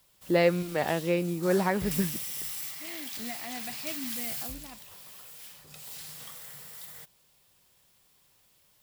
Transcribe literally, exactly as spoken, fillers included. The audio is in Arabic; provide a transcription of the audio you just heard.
افلام، اغاني، كل حاجه في الدنيا. لا انا بحب قوي العب